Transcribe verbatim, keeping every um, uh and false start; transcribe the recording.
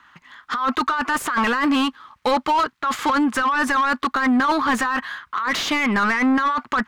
हांव तुका आतां सांगलां न्ही ओप्पो तो फोन जवळ जवळ तुका णव हजार आठशे णव्याण्णवाक पडटा